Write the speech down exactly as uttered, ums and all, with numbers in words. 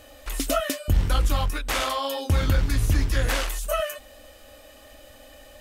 Now drop it down and let me see your hips.